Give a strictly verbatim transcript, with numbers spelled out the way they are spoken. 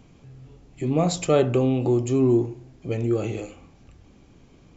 You must try Dangojiru when you are here.